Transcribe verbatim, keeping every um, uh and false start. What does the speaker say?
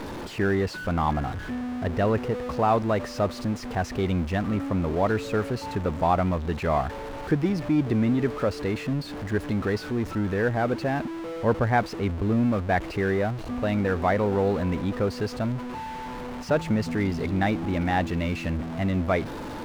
curious phenomenon, a delicate cloud-like substance cascading gently from the water surface to the bottom of the jar. Could these be diminutive crustaceans drifting gracefully through their habitat? Or perhaps a bloom of bacteria playing their vital role in the ecosystem? Such mysteries ignite the imagination and invite